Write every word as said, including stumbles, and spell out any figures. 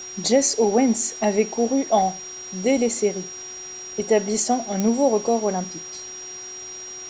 Jess Owens avait couru en dès les séries, établissant un nouveau record olympique.